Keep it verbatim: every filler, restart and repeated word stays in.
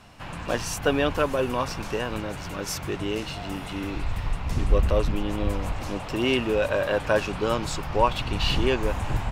Mas isso também é um trabalho nosso interno, né, dos mais experientes, de, de, de botar os meninos no, no trilho, é, é tá ajudando, suporte quem chega.